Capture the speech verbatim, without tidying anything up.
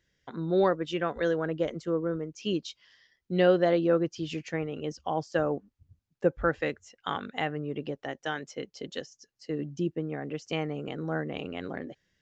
more, but you don't really want to get into a room and teach, know that a yoga teacher training is also the perfect um, avenue to get that done, to to just to deepen your understanding and learning and learn the